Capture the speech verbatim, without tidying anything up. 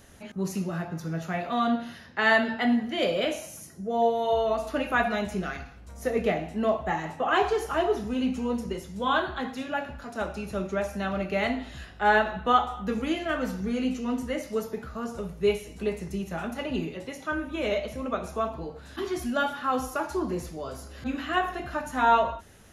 We'll see what happens when I try it on. Um, and this was twenty-five ninety-nine. So again, not bad. But I just, I was really drawn to this. One, I do like a cutout detail dress now and again. Um, but the reason I was really drawn to this was because of this glitter detail. I'm telling you, at this time of year, it's all about the sparkle. I just love how subtle this was. You have the cutout